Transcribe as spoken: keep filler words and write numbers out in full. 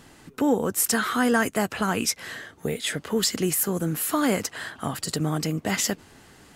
boards to highlight their plight, which reportedly saw them fired after demanding better